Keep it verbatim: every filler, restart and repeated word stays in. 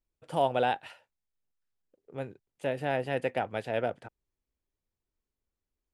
ทองไปแล้ว มัน ใช่ ๆ ๆ จะกลับมาใช้แบบ ท